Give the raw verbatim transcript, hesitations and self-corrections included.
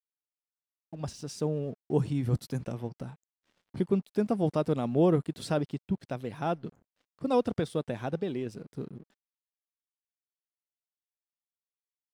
uma sensação horrível tu tentar voltar. Porque quando tu tenta voltar teu namoro, que tu sabe que tu que tava errado, quando a outra pessoa tá errada, beleza. Tu,